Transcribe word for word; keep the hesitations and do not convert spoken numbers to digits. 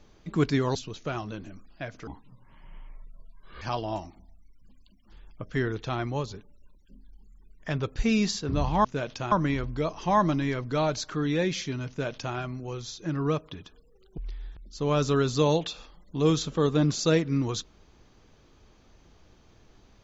Iniquity was found in him after how long? A period of time was it? And the peace and the harmony of that time, harmony of, God, harmony of God's creation at that time was interrupted. So as a result, Lucifer, then Satan, was